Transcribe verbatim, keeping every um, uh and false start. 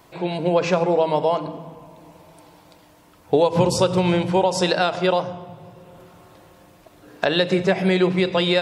هو شهر رمضان، هو فرصة من فرص الآخرة التي تحمل في طياتها